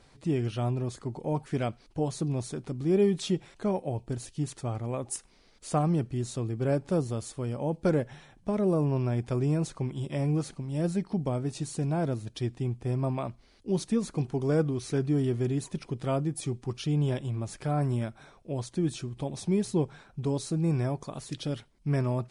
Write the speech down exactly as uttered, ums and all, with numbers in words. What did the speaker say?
tijeg žanrovskog okvira, posebno se etablirajući kao operski stvaralac. Sam je pisao libreta za svoje opere, paralelno na italijanskom i engleskom jeziku, baveći se najrazličitijim temama. U stilskom pogledu sledio je verističku tradiciju Puccinija i Mascanija, ostajući u tom smislu dosadni neoklasičar. Menotti